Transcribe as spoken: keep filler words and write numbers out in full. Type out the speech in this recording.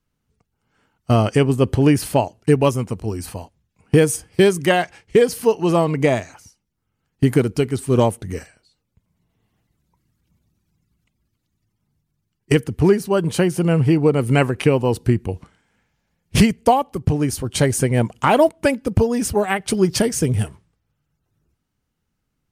Uh, it was the police fault. It wasn't the police fault. His his guy, his foot was on the gas. He could have took his foot off the gas. If the police wasn't chasing him, he would have never killed those people. He thought the police were chasing him. I don't think the police were actually chasing him.